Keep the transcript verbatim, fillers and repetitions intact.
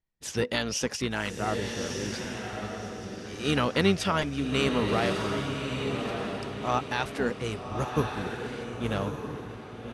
It's the N sixty-nine Derby for a reason. You know, anytime you name a rivalry uh, after a road, you know,